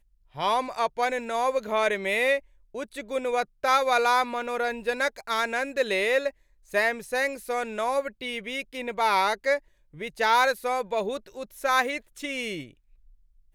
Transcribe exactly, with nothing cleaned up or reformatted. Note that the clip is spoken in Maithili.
हम अपन नव घरमे उच्च गुणवत्तावला मनोरंजनक आनन्द लेल सैमसंगसँ नव टीवी किनबाक विचारसँ बहुत उत्साहित छी।